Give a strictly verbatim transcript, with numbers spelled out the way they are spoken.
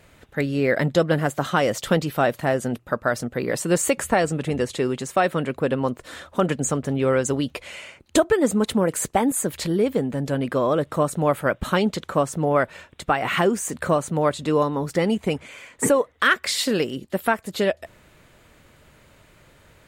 per year, and Dublin has the highest, twenty-five thousand per person per year. So there's six thousand between those two, which is five hundred quid a month, one hundred and something euros a week. Dublin is much more expensive to live in than Donegal. It costs more for a pint, it costs more to buy a house, it costs more to do almost anything. So actually, the fact that you're